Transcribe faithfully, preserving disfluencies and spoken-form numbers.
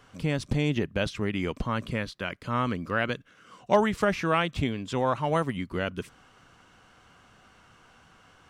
podcast page at best radio podcast dot com and grab it, or refresh your iTunes, or however you grab the